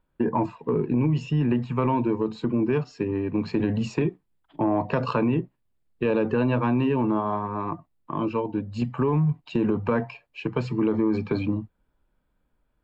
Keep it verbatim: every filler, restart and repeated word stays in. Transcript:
Et en Fr- euh, nous, ici, l'équivalent de votre secondaire, c'est donc c'est le lycée en quatre années. Et à la dernière année, on a un, un genre de diplôme qui est le bac. Je sais pas si vous l'avez aux États-Unis.